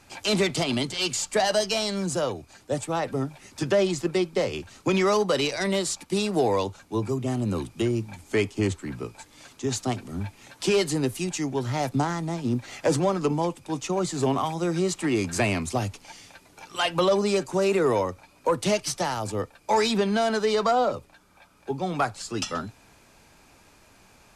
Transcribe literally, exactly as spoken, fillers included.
Entertainment extravaganza. That's right, Vern. Today's the big day when your old buddy Ernest P. Worrell will go down in those big fake history books. Just think, Vern. Kids in the future will have my name as one of the multiple choices on all their history exams, like like below the equator or, or textiles or, or even none of the above. Well, going back to sleep, Vern.